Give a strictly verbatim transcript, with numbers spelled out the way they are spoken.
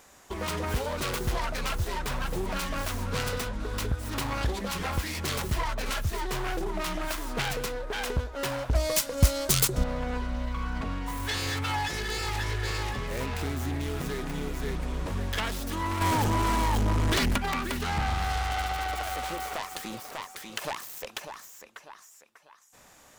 Classic, classic, classic, classic, classic.